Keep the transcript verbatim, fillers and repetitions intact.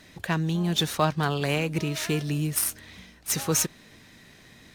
o caminho de forma alegre e feliz. Se fosse